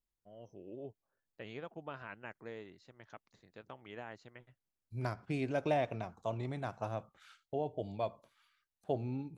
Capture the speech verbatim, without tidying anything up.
อ๋อโหแต่อย่างนี้ต้องคุมอาหารหนักเลยใช่ไหมครับถึงจะต้องมีได้ใช่ไหมหนักพี่แรกๆก็หนักตอนนี้ไม่หนักแล้วครับเพราะว่าผมแบบผม